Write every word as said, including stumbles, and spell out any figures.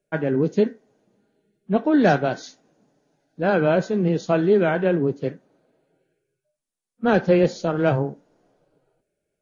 بعد الوتر؟ نقول لا بأس، لا بأس أنه يصلي بعد الوتر ما تيسر له.